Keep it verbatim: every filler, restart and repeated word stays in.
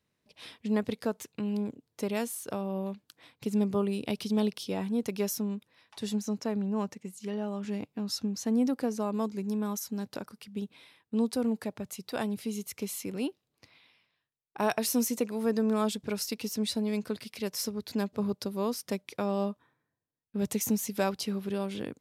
Že napríklad m, teraz, o, keď sme boli, aj keď mali kiahne, tak ja som, to už som to aj minulo tak zdieľala, že ja som sa nedokázala modliť, nemala som na to ako keby vnútornú kapacitu, ani fyzické sily. A až som si tak uvedomila, že proste, keď som išla neviem koľkýkrát v sobotu na pohotovosť, tak, o, tak som si v aute hovorila, že